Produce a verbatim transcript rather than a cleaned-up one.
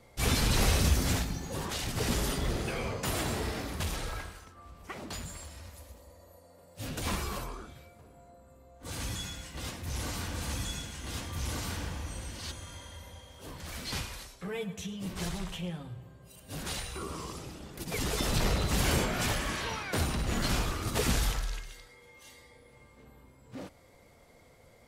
Red team double kill.